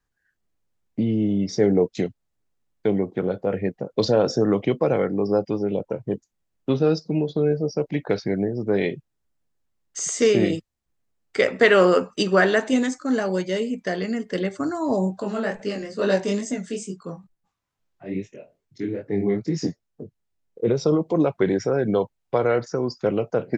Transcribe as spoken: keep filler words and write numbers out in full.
y se bloqueó, se bloqueó la tarjeta. O sea, se bloqueó para ver los datos de la tarjeta. ¿Tú sabes cómo son esas aplicaciones de... Sí, Sí, que- pero igual la tienes con la huella digital en el teléfono o cómo la tienes o la tienes en físico. ahí está. Yo la tengo en físico. Era solo por la pereza de no pararse a buscar la tarjeta